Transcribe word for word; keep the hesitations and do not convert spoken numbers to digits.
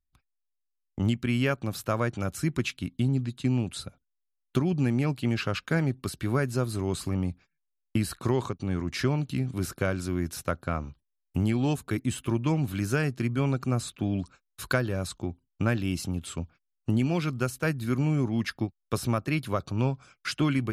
Неприятно вставать на цыпочки и не дотянуться. Трудно мелкими шажками поспевать за взрослыми. Из крохотной ручонки выскальзывает стакан. Неловко и с трудом влезает ребенок на стул, в коляску, на лестницу. Не может достать дверную ручку, посмотреть в окно, что-либо